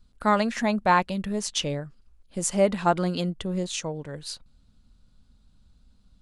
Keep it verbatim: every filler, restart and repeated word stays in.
Carling shrank back into his chair, his head huddling into his shoulders.